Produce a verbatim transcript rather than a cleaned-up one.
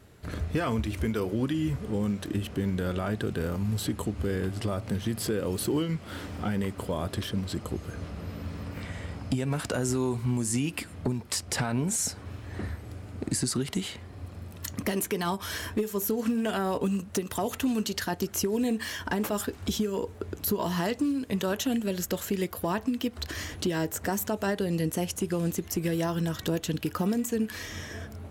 Ja, und ich bin der Rudi und ich bin der Leiter der Musikgruppe Zlatne Žice aus Ulm, eine kroatische Musikgruppe. Ihr macht also Musik und Tanz, ist es richtig? Ganz genau. Wir versuchen, äh, und den Brauchtum und die Traditionen einfach hier zu erhalten in Deutschland, weil es doch viele Kroaten gibt, die als Gastarbeiter in den sechziger und siebziger Jahren nach Deutschland gekommen sind.